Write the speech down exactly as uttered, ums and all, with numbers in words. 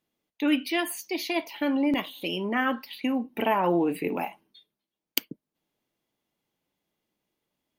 Dwi jyst isie tanlinellu nad rhyw brawf yw e.